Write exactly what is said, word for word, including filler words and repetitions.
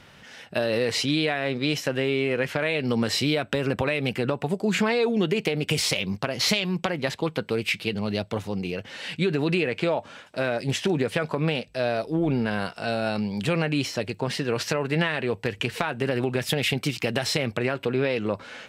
eh, sia in vista dei referendum sia per le polemiche dopo Fukushima, è uno dei temi che sempre, sempre gli ascoltatori ci chiedono di approfondire. Io devo dire che ho eh, in studio a fianco a me eh, un eh, giornalista che considero straordinario perché fa della divulgazione scientifica da sempre di alto livello